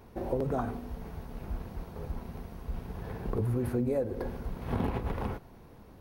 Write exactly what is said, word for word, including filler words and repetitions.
all the time. But if we forget it,